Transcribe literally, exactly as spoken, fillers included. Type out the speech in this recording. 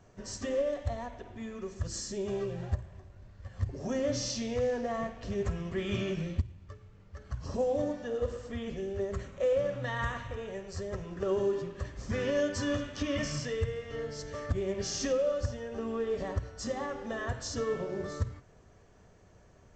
Stare at the beautiful scene, wishing I could read. Hold the feeling in my hands and blow you filled to kisses. And it shows in the way I tap my toes.